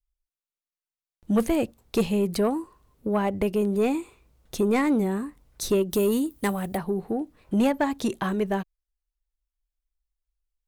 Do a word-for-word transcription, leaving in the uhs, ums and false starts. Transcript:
Muthee Kihinjo, Wandegenye, Kinyanya, Kiengei na Wandahuhu ni athaki a mithako